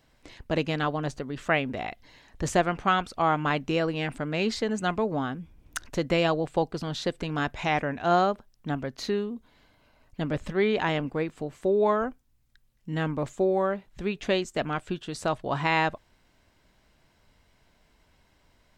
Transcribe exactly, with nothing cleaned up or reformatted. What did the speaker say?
But again, I want us to reframe that. The seven prompts are: my daily affirmation is number one. Today I will focus on shifting my pattern of. Number two. Number three, I am grateful for. Number four, three traits that my future self will have.